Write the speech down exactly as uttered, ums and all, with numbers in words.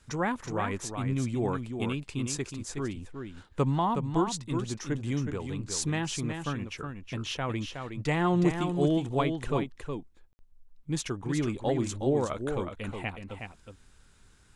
Draft riots in New York in eighteen sixty-three, the mob burst into the Tribune building, smashing the furniture and shouting, "Down with the old white coat!" Mister Greeley always wore a coat and hat.